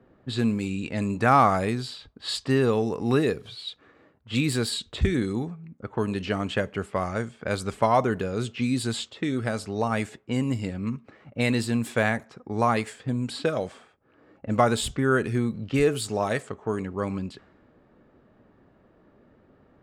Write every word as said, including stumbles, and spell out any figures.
in me and dies still lives. Jesus too, according to John chapter five, as the Father does, Jesus too has life in him and is in fact life himself. And by the Spirit who gives life, according to Romans